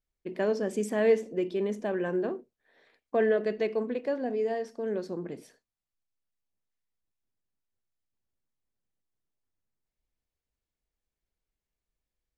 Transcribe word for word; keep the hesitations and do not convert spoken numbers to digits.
O sea, sí sabes de quién está hablando. Con lo que te complicas la vida es con los hombres.